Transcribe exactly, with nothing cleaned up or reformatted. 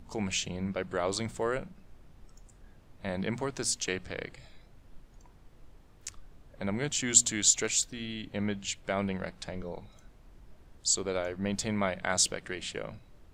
local machine by browsing for it and import this JPEG. And I'm going to choose to stretch the image bounding rectangle so that I maintain my aspect ratio.